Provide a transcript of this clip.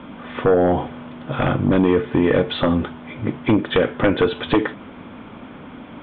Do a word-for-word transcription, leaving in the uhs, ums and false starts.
for uh, many of the Epson inkjet printers, particularly